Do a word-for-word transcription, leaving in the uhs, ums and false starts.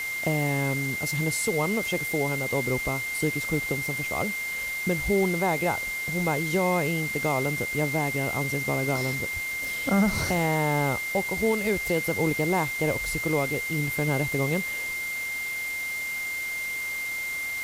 eh, alltså hennes son försöker få henne att åberopa psykisk sjukdom som försvar. Men hon vägrar. Hon bara, jag är inte galen typ. Jag vägrar anses vara galen typ. Uh. Eh, och hon utreds av olika läkare och psykologer inför den här rättegången.